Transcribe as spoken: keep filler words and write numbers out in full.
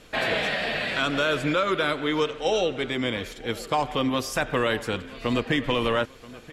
And there's no doubt we would all be diminished if Scotland was separated from the people of the rest.